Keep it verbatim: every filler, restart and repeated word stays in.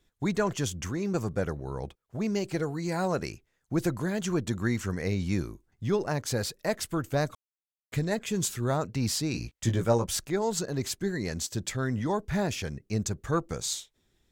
We don't just dream of a better world, we make it a reality. With a graduate degree from A U, you'll access expert faculty, connections throughout D C to develop skills and experience to turn your passion into purpose.